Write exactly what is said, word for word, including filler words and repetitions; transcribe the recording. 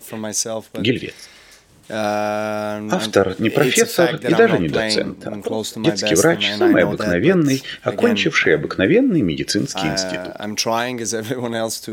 for myself, but, Гильвия. Автор не профессор и даже не доцент, а детский врач, самый обыкновенный, окончивший обыкновенный медицинский институт.